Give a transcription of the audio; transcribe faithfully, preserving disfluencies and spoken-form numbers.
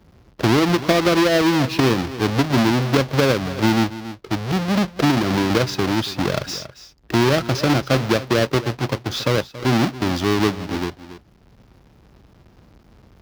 teyomukaaga lya wiikendi ebbugumu lijja kuba waggulu ku diguli kkumi na mwenda selusiyasi era akasana kajja kwata okutuuka ku ssaawa kkumi ez'olweggulo.